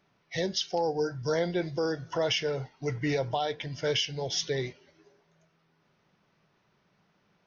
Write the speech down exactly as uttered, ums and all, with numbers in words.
Henceforward Brandenburg Prussia would be a biconfessional state.